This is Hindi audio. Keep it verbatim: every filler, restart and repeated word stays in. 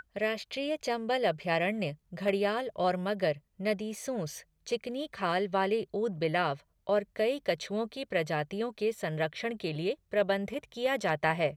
राष्ट्रीय चंबल अभयारण्य घड़ियाल और मगर, नदी सूँस, चिकनी खाल वाले ऊदबिलाव और कई कछुओं की प्रजातियों के संरक्षण के लिए प्रबंधित किया जाता है।